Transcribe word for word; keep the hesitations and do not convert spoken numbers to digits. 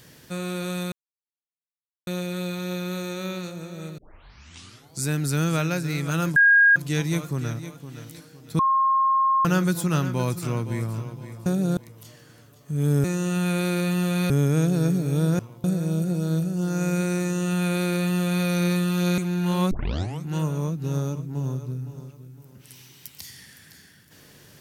زمزمه ولدی منم گریه کنم تو منم بتونم باهات را بیام. مادر مادر